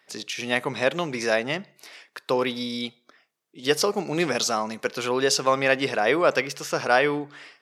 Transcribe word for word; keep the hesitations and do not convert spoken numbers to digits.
čiže nejakom hernom dizajne, ktorý je celkom univerzálny, pretože ľudia sa veľmi radi hrajú a takisto sa hrajú